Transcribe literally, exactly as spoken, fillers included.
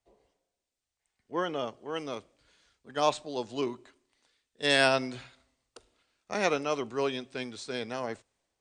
We're in the we're in the, the Gospel of Luke, and I had another brilliant thing to say, and now I